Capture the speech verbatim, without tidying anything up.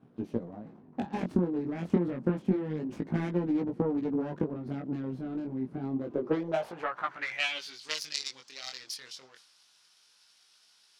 the show, right? Absolutely. Last year was our first year in Chicago. The year before we did Walk It when I was out in Arizona, and we found that the great message our company has is resonating with the audience here. So we're